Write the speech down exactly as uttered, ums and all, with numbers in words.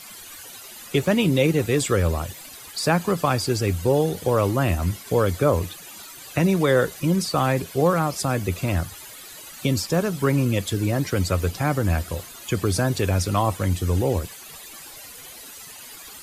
If any native Israelite sacrifices a bull or a lamb or a goat anywhere inside or outside the camp, instead of bringing it to the entrance of the tabernacle to present it as an offering to the Lord,